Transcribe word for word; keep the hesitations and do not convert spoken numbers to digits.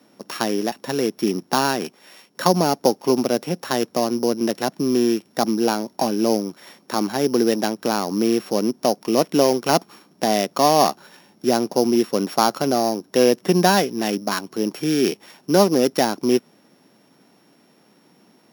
ไทยและทะเลจีนใต้เข้ามาปกคลุมประเทศไทยตอนบนนะครับมีกำลังอ่อนลงทำให้บริเวณดังกล่าวมีฝนตกลดลงครับแต่ก็ยังคงมีฝนฟ้าคะนองเกิดขึ้นได้ในบางพื้นที่นอกเหนือจากมี